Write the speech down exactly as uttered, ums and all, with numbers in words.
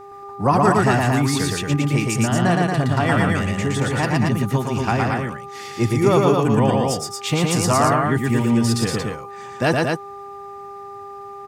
Robert Half research indicates nine out of ten hiring managers are having difficulty hiring. If you have open roles, chances are you're feeling this too. That, that